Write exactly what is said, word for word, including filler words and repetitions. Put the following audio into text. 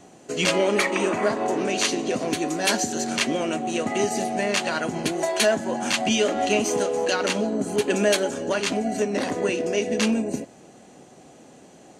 You wanna be a rapper, make sure you own your masters. Wanna be a businessman, gotta move clever. Be a gangster, gotta move with the metal. While you moving that way, maybe move